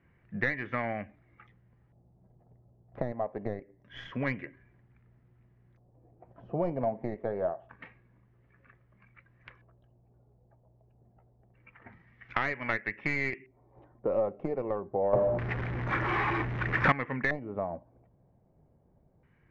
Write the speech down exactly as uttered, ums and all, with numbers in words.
Danger Zone came out the gate swinging. Swinging on Kid Chaos. I even like the kid, the uh, kid alert bar coming from Danger Zone.